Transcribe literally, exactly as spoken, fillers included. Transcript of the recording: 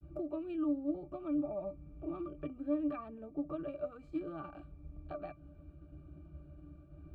กูก็ไม่รู้ก็มันบอกว่ามันเป็นเพื่อนกันแล้วกูก็เลยเออเชื่อแต่แบบ